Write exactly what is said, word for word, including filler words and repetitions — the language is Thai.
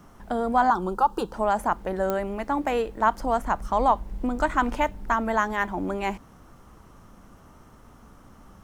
เออวันหลังมึงก็ปิดโทรศัพท์ไปเลยมึงไม่ต้องไปรับโทรศัพท์เขาหรอกมึงก็ทำแค่ตามเวลางานของมึงไง